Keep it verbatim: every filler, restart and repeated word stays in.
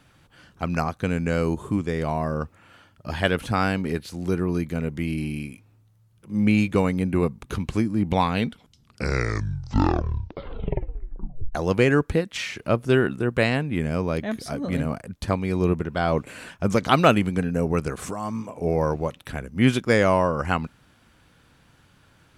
I'm not going to know who they are ahead of time. It's literally going to be me going into a completely blind and um, elevator pitch of their, their band, you know, like, uh, you know, tell me a little bit about, like, I'm not even going to know where they're from or what kind of music they are or how many.